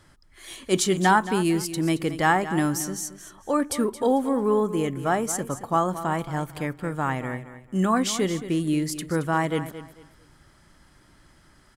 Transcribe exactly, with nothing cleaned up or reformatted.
It should not be used to make a diagnosis or to overrule the advice of a qualified healthcare provider, nor should it be used to provide advice